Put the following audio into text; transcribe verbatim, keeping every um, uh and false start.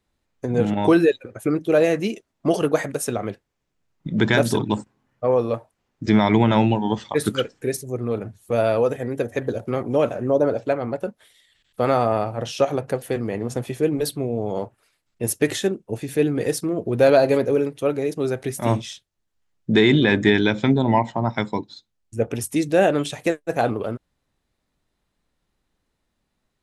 ان ما كل الافلام اللي بتقول عليها دي مخرج واحد بس اللي عاملها. بجد نفس والله. القصه. اه والله. دي معلومة أنا أول مرة أعرفها على فكرة. كريستوفر كريستوفر نولان. فواضح ان انت بتحب الافلام، النوع النوع ده من الافلام عامه. فانا هرشح لك كام فيلم. يعني مثلا في فيلم اسمه انسبكشن، وفي فيلم اسمه، وده بقى جامد قوي اللي انت تتفرج عليه، اسمه ذا أه، برستيج. ده إيه اللي دي الأفلام دي أنا معرفش عنها حاجة خالص. ذا برستيج ده انا مش هحكي لك عنه بقى.